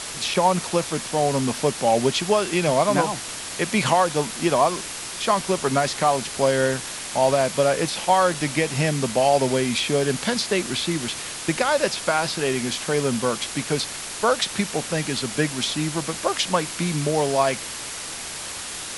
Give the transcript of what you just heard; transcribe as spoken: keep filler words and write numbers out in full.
Sean Clifford throwing him the football, which was, you know, I don't no. know. It'd be hard to, you know, I, Sean Clifford, nice college player, all that, but uh, it's hard to get him the ball the way he should. And Penn State receivers, the guy that's fascinating is Treylon Burks, because Burks people think is a big receiver, but Burks might be more like